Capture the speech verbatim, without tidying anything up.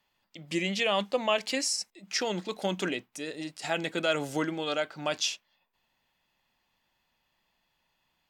Birinci roundda Marquez çoğunlukla kontrol etti. Her ne kadar volüm olarak maç